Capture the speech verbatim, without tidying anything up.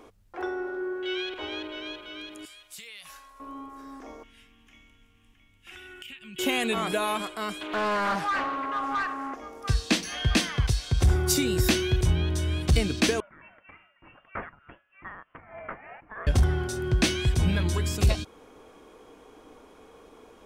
Canada. Uh, uh, uh. Cheese in the building.